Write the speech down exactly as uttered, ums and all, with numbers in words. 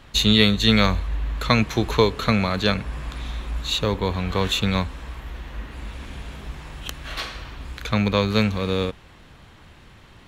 型眼镜啊，抗扑克、抗麻将，效果很高清哦，看不到任何的